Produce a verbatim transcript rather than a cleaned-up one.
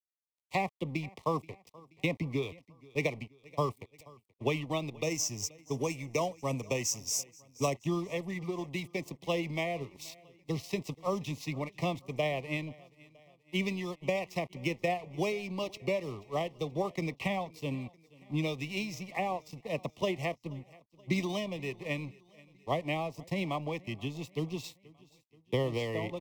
Have to be perfect. Can't be good. They got to be perfect. The way you run the bases, the way you don't run the bases. Like your every little defensive play matters. There's a sense of urgency when it comes to that. And even your bats have to get that way much better, right? The work in the counts and, you know, the easy outs at the plate have to be limited. And right now as a team, I'm with you. Just, they're just, they're very...